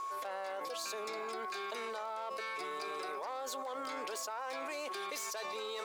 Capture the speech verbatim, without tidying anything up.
feather soon. And Norbert he was wondrous angry. He said, "You